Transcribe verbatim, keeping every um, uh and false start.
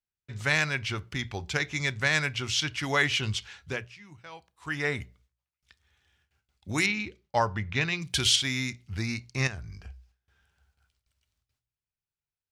advantage of people, taking advantage of situations that you help create. We are beginning to see the end